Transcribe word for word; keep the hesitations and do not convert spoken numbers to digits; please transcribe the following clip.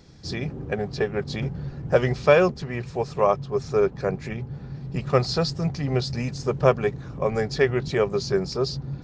and integrity, having failed to be forthright with the country, he consistently misleads the public on the integrity of the census,